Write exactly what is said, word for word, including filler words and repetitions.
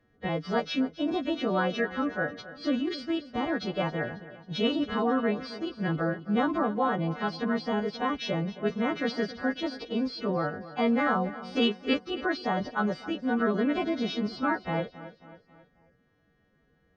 Beds let you individualize your comfort, so you sleep better together. J D Power ranks Sleep Number number one in customer satisfaction with mattresses purchased in-store. And now, save fifty percent on the Sleep Number limited edition smart bed